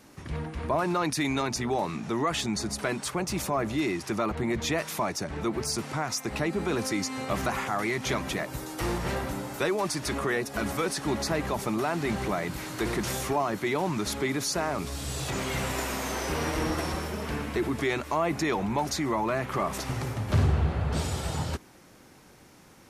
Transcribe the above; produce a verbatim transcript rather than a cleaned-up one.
By nineteen ninety-one, the Russians had spent twenty-five years developing a jet fighter that would surpass the capabilities of the Harrier jump jet. They wanted to create a vertical takeoff and landing plane that could fly beyond the speed of sound. It would be an ideal multi-role aircraft.